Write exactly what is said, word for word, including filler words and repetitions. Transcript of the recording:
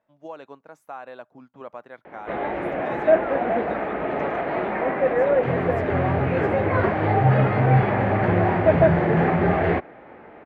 vuole contrastare la cultura patriarcale del